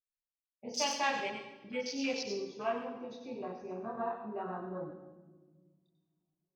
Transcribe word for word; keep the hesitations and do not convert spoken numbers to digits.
Esta tarde, Jessie es inusualmente hostil hacia Nora y la abandona.